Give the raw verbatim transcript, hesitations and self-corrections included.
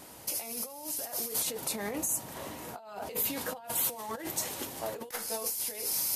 angles at which it turns. Uh, if you clap forward, uh, it will go straight.